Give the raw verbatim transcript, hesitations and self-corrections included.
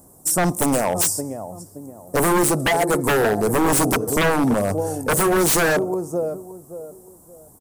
something else. Something else. If it was a bag of gold, if it was a diploma, if it was a